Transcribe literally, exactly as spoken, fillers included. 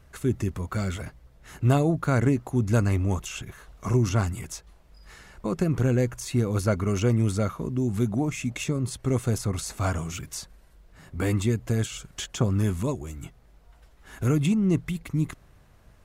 Chwyty pokaże. Nauka ryku dla najmłodszych. Różaniec. Potem prelekcję o zagrożeniu Zachodu wygłosi ksiądz profesor Swarożyc. Będzie też czczony Wołyń. Rodzinny piknik